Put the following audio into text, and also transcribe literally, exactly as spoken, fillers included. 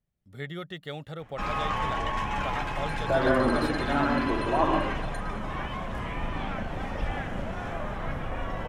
ଭିଡିଓଟି କେଉଁଠାରୁ ପଠାଯାଇଥିଲା ତାହା ଅଲ୍ ଜଜିରା ପ୍ରକାଶ କରିନାହିଁ।